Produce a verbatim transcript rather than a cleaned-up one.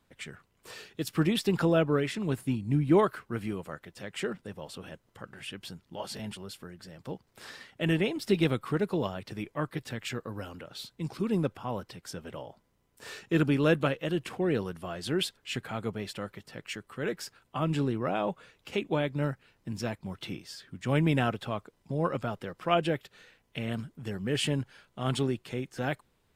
Architecture. It's produced in collaboration with the New York Review of Architecture. They've also had partnerships in Los Angeles, for example. And it aims to give a critical eye to the architecture around us, including the politics of it all. It'll be led by editorial advisors, Chicago-based architecture critics Anjali Rao, Kate Wagner, and Zach Mortiz, who join me now to talk more about their project and their mission. Anjali, Kate, Zach,